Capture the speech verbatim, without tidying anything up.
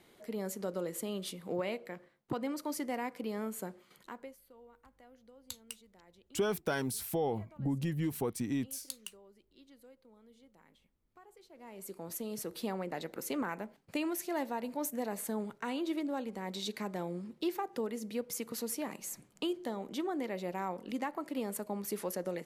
Criança e do adolescente, o ECA, podemos considerar a criança a pessoa até os doze anos de idade. twelve times four will give you forty-eight. Entre os doze e dezoito anos de idade. Para se chegar a esse consenso, que é uma idade aproximada, temos que levar em consideração a individualidade de cada um e fatores biopsicossociais. Então, de maneira geral, lidar com a criança como se fosse adolescente